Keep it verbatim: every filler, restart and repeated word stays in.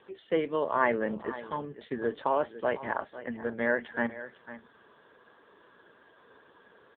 Sable Island is home to the tallest lighthouse in the Maritime